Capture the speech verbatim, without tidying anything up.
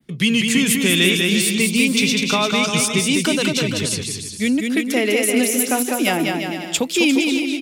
bin iki yüz T L'ye istediğin çeşit kahveyi istediğin kadar içebilirsin. Günlük kırk T L'ye sınırsız kahve mi yani? Çok iyi mi?